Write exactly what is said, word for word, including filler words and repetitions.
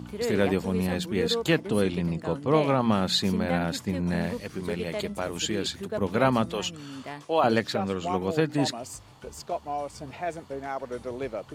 στη ραδιοφωνία ες μπι ες και το ελληνικό πρόγραμμα. Σήμερα στην επιμέλεια και παρουσίαση του προγράμματος ο Αλέξανδρος Λογοθέτης.